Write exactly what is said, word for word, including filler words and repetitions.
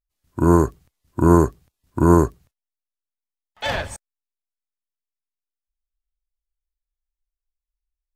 R, R, R. S.